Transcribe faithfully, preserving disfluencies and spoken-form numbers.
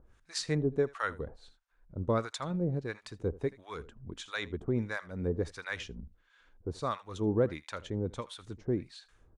This hindered their progress, and by the time they had entered the thick wood which lay between them and their destination, the sun was already touching the tops of the trees.